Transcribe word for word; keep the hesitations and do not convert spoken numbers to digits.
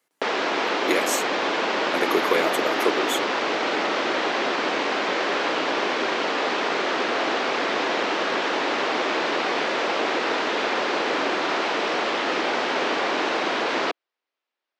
Yes, and a quick way out of our troubles.